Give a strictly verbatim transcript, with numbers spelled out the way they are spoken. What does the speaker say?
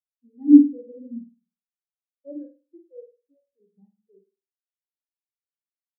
എല്ലാ മെസ്സേജുകളും ഒരൊറ്റ പോസ്റ്റ് ചെയ്താൽ പോലും